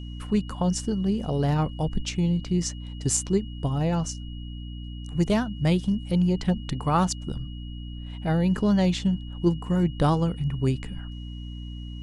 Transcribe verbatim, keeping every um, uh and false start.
if we constantly allow opportunities to slip by us without making any attempt to grasp them, our inclination will grow duller and weaker.